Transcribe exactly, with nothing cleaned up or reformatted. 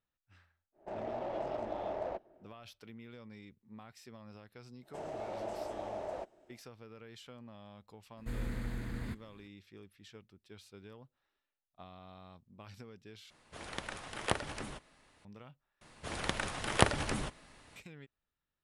dva až tri milióny maximálne zákazníkov versus Pixel Federation a co-founder bývalý Philip Fisher tu tiež sedel a by the way tiež Ondra. Keď mi